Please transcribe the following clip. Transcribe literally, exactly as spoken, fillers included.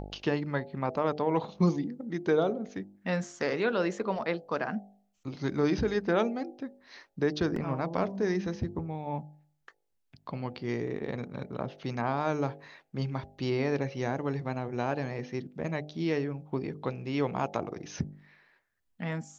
que hay que matar a todos los judíos, literal, así. ¿En serio? ¿Lo dice como el Corán? Lo dice literalmente. De hecho, en una parte dice Oh. así como, como que en- en- al final las mismas piedras y árboles van a hablar y van a decir, ven aquí, hay un judío escondido, mátalo, dice. ¿En